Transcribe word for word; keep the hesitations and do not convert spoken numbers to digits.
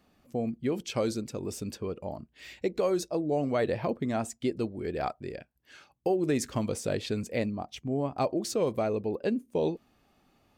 platform you've chosen to listen to it on. It goes a long way to helping us get the word out there. All these conversations and much more are also available in full